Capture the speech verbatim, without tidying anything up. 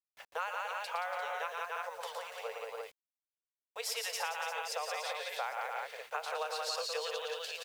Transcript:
Not entirely, not, not completely. We see this happening in salvation. In fact, Pastor Alexis so diligently teaches